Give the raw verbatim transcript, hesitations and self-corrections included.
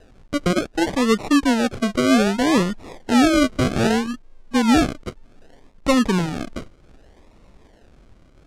I would simply let you go your way, and then you would miss. Don't deny it.